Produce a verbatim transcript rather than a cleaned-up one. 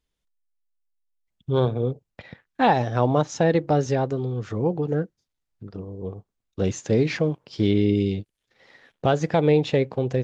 Uhum. É, é uma série baseada num jogo, né? Do PlayStation, que basicamente aí conta a